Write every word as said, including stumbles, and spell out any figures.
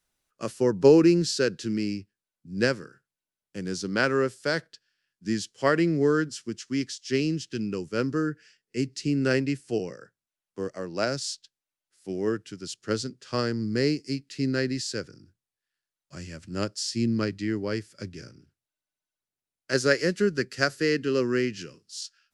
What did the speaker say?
A foreboding said to me, "Never." And as a matter of fact, these parting words, which we exchanged in November eighteen ninety-four, were our last, for to this present time, May eighteen ninety-seven, I have not seen my dear wife again. As I entered the Café de la Régence,